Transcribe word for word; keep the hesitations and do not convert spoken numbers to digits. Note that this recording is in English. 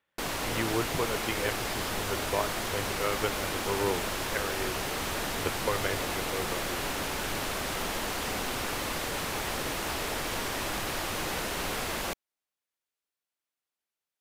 You would put a big emphasis on the divide between the urban and the rural areas, the formatting of urban.